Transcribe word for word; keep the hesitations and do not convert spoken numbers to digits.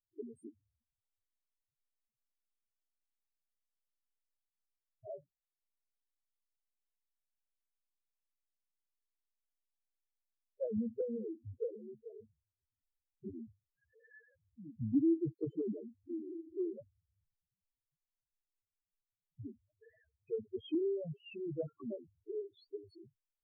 楽しい。はい。にかいめ、いっかいめ、にかいめ。グレーテストショーマンっていう映画。えっと、シューア・ヒュー・ジャックマンって知ってます。